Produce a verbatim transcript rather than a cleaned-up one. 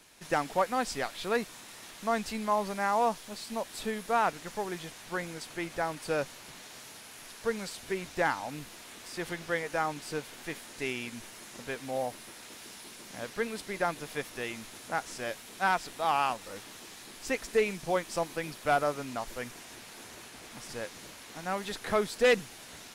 down quite nicely actually. nineteen miles an hour, that's not too bad. We could probably just bring the speed down to... Let's bring the speed down. See if we can bring it down to fifteen. A bit more. Uh, bring the speed down to fifteen. That's it. That's it. Ah, that'll do. sixteen point something's better than nothing. That's it. And now we just coast in.